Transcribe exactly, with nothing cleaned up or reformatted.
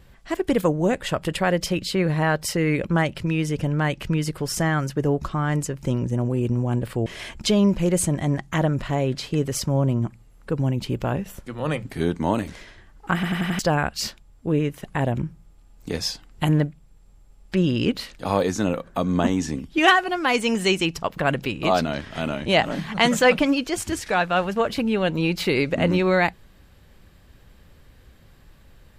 have a bit of a workshop to try to teach you how to make music and make musical sounds with all kinds of things in a weird and wonderful. Gene Peterson and Adam Page here this morning. Good morning to you both. Good morning. Good morning. I start with Adam. Yes. And the beard. Oh, isn't it amazing? You have an amazing Z Z Top kind of beard. I know, I know. Yeah. I know. And so can you just describe, I was watching you on YouTube and mm. you were at